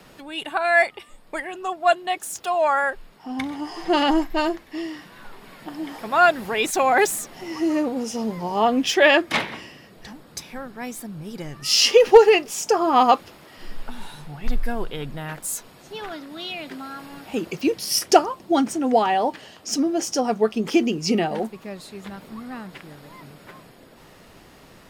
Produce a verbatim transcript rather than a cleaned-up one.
Sweetheart, we're in the one next door. Come on, racehorse. It was a long trip. Don't terrorize the maiden. She wouldn't stop. Oh, way to go, Ignatz. She was weird, Mama. Hey, if you'd stop once in a while, some of us still have working kidneys, you know. That's because she's not from around here, Ricky.